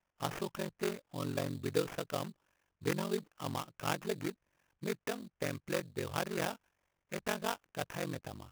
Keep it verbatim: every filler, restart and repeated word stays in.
ᱟᱥᱚᱠᱟᱭᱛᱮ ᱚᱱᱞᱟᱭᱤᱱ ᱵᱤᱰᱟᱹᱣ ᱥᱟᱠᱟᱢ ᱵᱮᱱᱟᱣᱤᱡ ᱟᱢᱟᱜ ᱠᱟᱨᱰ ᱞᱟᱹᱜᱤᱫ ᱢᱤᱫᱴᱟᱝ ᱴᱮᱢᱯᱞᱮᱴ ᱵᱮᱣᱦᱟᱨ ᱨᱮᱭᱟᱜ ᱮᱴᱟᱜᱟᱜ ᱠᱟᱛᱷᱟᱭ ᱢᱮᱛᱟᱢᱟ ᱾